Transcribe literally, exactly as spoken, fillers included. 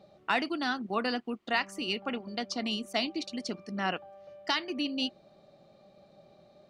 అడుగున గోడలకు ట్రాక్స్ ఏర్పడి ఉండొచ్చని సైంటిస్టులు చెబుతున్నారు. కానీ దీన్ని